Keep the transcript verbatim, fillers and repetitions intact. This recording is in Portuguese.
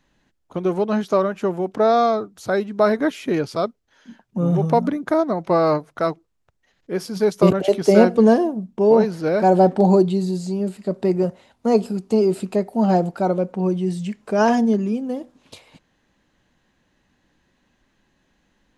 Quando eu vou no restaurante, eu vou pra sair de barriga cheia, sabe? Não vou pra Aham. brincar, não, pra ficar. Esses restaurantes Perder que tempo, servem. né? Pô, o Pois é. cara vai pra um rodíziozinho, fica pegando. Não é que eu, tenho, eu fico com raiva. O cara vai pro rodízio de carne ali, né?